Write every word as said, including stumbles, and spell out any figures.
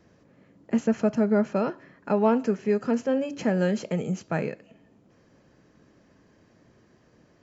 As a photographer, I want to feel constantly challenged and inspired